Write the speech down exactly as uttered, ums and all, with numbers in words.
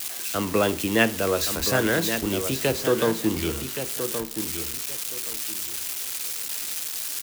emblanquinat de les façanes unifica tot el conjunt.